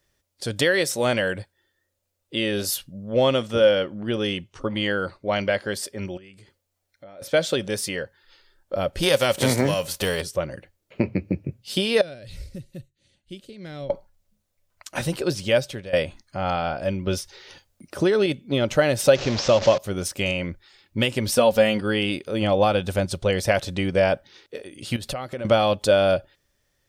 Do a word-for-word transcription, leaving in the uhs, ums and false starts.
So Darius Leonard is one of the really premier linebackers in the league, uh, especially this year. Uh, P F F just mm-hmm. loves Darius Leonard. he uh, he came out, I think it was yesterday, uh, and was clearly, you know, trying to psych himself up for this game, make himself angry. You know, a lot of defensive players have to do that. He was talking about uh,